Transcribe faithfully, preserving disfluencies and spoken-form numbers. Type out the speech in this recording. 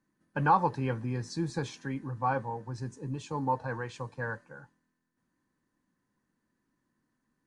A novelty of the Azusa Street revival was its initial multiracial character.